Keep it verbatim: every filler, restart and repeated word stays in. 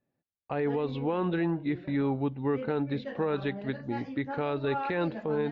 I was wondering if you would work on this project with me, because I can't find